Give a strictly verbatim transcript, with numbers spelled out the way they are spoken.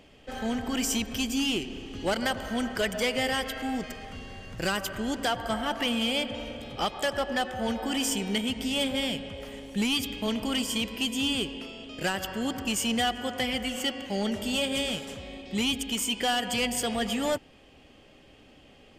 Phone को receive कीजिए वरना फोन कट जाएगा। राजपूत राजपूत आप कहाँ पे हैं? अब तक अपना फोन को रिसीव नहीं किए हैं। प्लीज फोन को रिसीव कीजिए। राजपूत किसी ने आपको तहे दिल से फोन किए हैं। प्लीज किसी का अर्जेंट समझियो।